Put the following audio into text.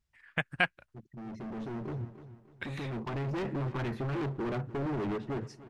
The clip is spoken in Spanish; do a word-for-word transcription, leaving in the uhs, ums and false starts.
Sí, cien por ciento. Porque me parece, me parece una locura cómo ellos piensan.